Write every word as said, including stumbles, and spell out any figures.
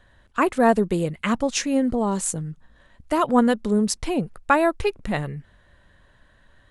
I'd rather be an apple tree in blossom, that one that blooms pink by our pig pen.